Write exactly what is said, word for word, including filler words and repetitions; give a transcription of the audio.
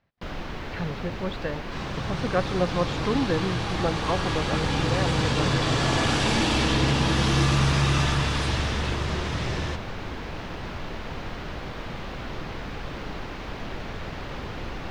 Kann ich mir vorstellen. Jetzt hast du grad schon das Wort Stunden, die man braucht, um das alles zu lernen, gesagt.